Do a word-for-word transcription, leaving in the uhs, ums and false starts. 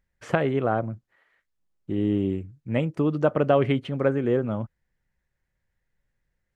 Sair lá, mano. E nem tudo dá pra dar o jeitinho brasileiro, não.